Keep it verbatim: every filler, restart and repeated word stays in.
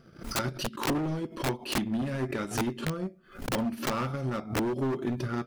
Artikoloj por kemiaj gazetoj, bonfara laboro inter